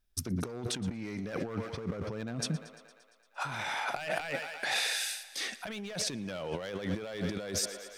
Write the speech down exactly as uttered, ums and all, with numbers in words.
Is the goal to be a network play-by-play announcer? I, I, I mean, yes and no, right? Like, did I, did I